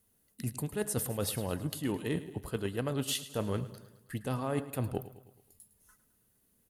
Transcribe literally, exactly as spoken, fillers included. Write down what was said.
Il complète sa formation à l'ukiyo-e auprès de Yamanouchi Tamon, puis d'Arai Kampo.